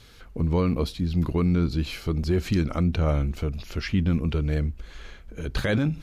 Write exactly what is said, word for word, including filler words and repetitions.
und wollen aus diesem Grunde sich von sehr vielen Anteilen von verschiedenen Unternehmen äh, trennen.